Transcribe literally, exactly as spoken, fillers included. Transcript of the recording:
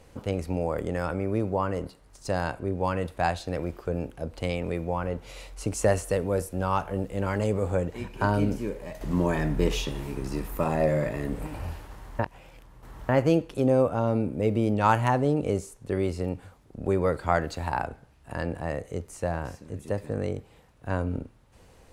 things more, you know. I mean, we wanted uh, we wanted fashion that we couldn't obtain. We wanted success that was not in, in our neighborhood. It, it um, gives you more ambition. It gives you fire, and and I think, you know, um, maybe not having is the reason we work harder to have, and uh, it's uh, it's definitely. Um,